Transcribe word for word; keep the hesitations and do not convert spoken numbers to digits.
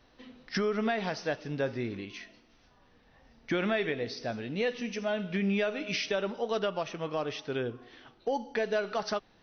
görmək həsrətində deyilik. Görmək belə istəmirik. Niyə? Çünki mənim dünyəvi işlərim o qədər başımı qarışdırıb, o qədər qaçaq